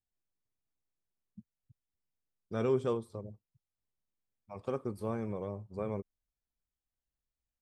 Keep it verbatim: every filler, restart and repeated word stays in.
ده روش أوي الصراحة. قلت لك الزهايمر، اه زهايمر.